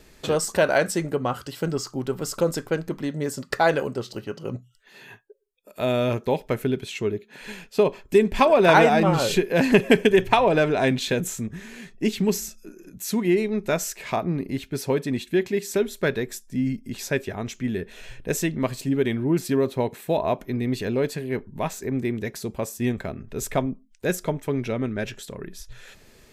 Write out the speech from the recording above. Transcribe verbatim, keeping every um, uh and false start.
Du hast keinen einzigen gemacht. Ich finde das gut. Du bist konsequent geblieben. Hier sind keine Unterstriche drin. Äh, doch, bei Philipp ist schuldig. So, den Power-Level einsch- den Power-Level einschätzen. Ich muss zugeben, das kann ich bis heute nicht wirklich, selbst bei Decks, die ich seit Jahren spiele. Deswegen mache ich lieber den Rule Zero Talk vorab, indem ich erläutere, was in dem Deck so passieren kann. Das, kann, das kommt von German Magic Stories.